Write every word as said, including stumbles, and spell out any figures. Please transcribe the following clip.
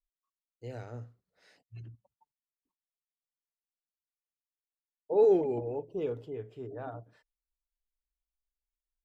Ja. Oh, okay, okay, okay, ja.